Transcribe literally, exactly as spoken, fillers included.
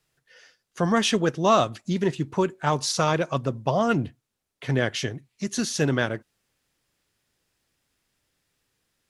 From Russia with Love, even if you put outside of the Bond connection, it's a cinematic